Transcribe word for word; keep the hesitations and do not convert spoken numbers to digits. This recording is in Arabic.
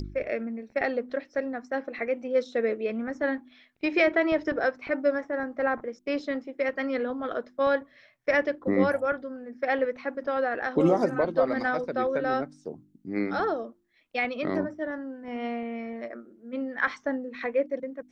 فئة من الفئة اللي بتروح تسلي نفسها في الحاجات دي هي الشباب. يعني مثلا في فئة تانية بتبقى بتحب مثلا تلعب بلاي ستيشن، في فئة تانية اللي هم الأطفال، فئة الكبار مم. برضو من الفئة اللي بتحب تقعد على كل القهوة واحد وتلعب برضه على ما دومنا حسب يسلي وطاولة. نفسه. مم. اه يعني انت اه مثلا آه، من احسن الحاجات اللي انت